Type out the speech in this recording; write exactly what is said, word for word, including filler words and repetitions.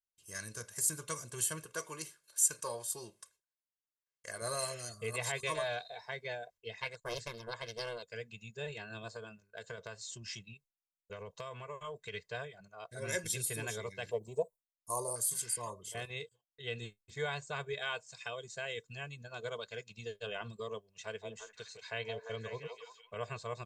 يعني انت تحس انت بتاكل، انت مش فاهم انت بتاكل ايه بس انت مبسوط. يعني انا انا هي أنا دي حاجة بصراحه حاجة هي حاجة كويسة إن الواحد يجرب أكلات جديدة. يعني أنا مثلا الأكلة بتاعت السوشي دي جربتها مرة وكرهتها. يعني أنا انا ما أنا بحبش ندمت إن أنا السوشي جربت يعني. أكلة جديدة. اه لا السوشي صعب شويه. يعني يعني في واحد صاحبي قعد حوالي ساعة يقنعني إن أنا أجرب أكلات جديدة. طب يا عم جرب ومش عارف إيه، مش هتخسر حاجة والكلام ده كله. فرحنا صرفنا